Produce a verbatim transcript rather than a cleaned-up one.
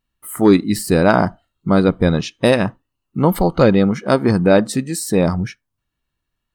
foi e será, mas apenas é, não faltaremos à verdade se dissermos